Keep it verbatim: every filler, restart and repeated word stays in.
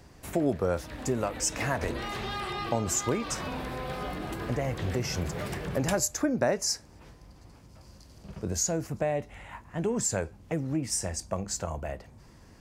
four-berth deluxe cabin, ensuite and air-conditioned, and has twin beds with a sofa bed and also a recessed bunk style bed.